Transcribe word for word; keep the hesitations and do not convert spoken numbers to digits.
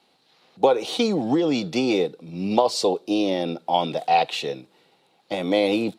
But he really did muscle in on the action. And, man, he